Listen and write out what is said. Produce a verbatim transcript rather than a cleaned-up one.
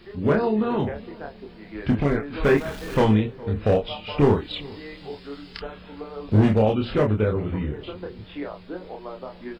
well known to plant fake, phony, and false stories. We've all discovered that over the years.